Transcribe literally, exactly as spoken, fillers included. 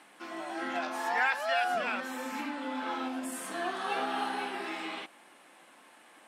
Yes, yes, yes, yes.